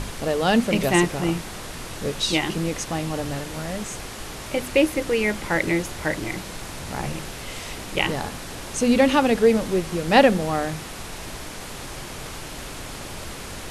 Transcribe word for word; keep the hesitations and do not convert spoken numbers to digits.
that I learned from exactly. Jessica. Which, yeah. Can you explain what a metamor is? It's basically your partner's partner. Right. Yeah. Yeah. So you don't have an agreement with your metamor.